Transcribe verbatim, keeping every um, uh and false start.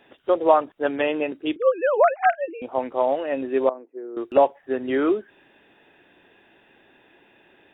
don't want the men and people in Hong Kong, and they want to lock the news.